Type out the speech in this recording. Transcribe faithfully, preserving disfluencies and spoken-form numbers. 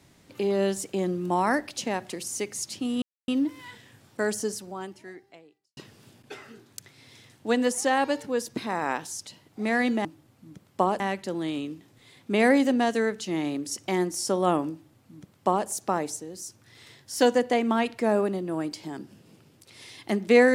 is in Mark chapter sixteen, verses one through eight. When the Sabbath was past, Mary Magdalene, Mary the mother of James, and Salome bought spices so that they might go and anoint him. And very